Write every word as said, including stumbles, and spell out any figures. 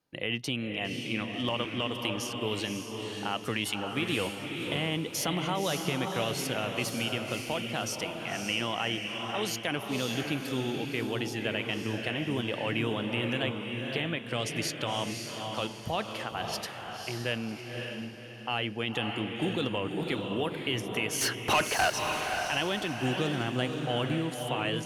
editing, and you know, a lot of lot of things goes in uh, producing a video. And somehow I came across uh, this medium called podcasting, and you know, I I was kind of you know looking through, okay, what is it that I can do? Can I do only audio only? And then I came across this term called podcast, and then I went on to Google about, okay, what is this podcast? And I went and Google, and I'm like, audio files